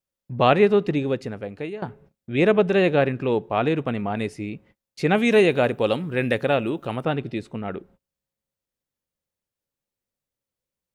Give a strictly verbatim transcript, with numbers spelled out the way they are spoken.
భార్యతో తిరిగి వచ్చిన వెంకయ్య వీరభద్రయ్య గారింట్లో పాలేరు పని మానేసి చినవీరయ్య గారి పొలం రెండెకరాలు కమతానికి తీసుకున్నాడు.